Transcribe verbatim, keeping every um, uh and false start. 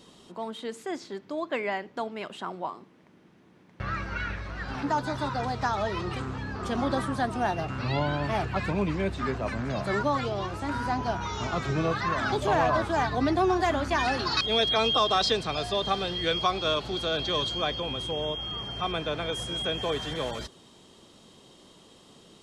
总共是四十多个人都没有伤亡。闻到臭臭的味道而已，就全部都疏散出来了。哦，哎，啊，总共里面有几个小朋友？总共有三十三个。啊，全部都出来，都出来，都出来。我们通通在楼下而已。因为刚到达现场的时候，他们园方的负责人就有出来跟我们说，他们的那个师生都已经有